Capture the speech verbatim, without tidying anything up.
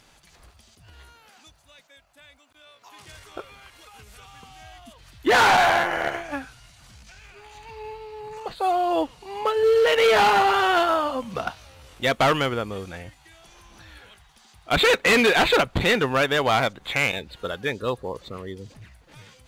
Yeah! Muscle Millennium! Yep, I remember that move name. I should end it. I should have pinned him right there while I had the chance, but I didn't go for it for some reason.